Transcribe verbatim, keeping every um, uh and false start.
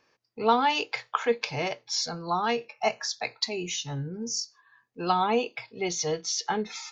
Like crickets and like expectations, like lizards and